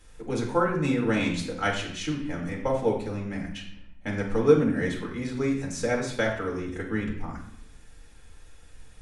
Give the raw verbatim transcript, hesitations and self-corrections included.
It was accordingly arranged that I should shoot him a buffalo killing match, and the preliminaries were easily and satisfactorily agreed upon.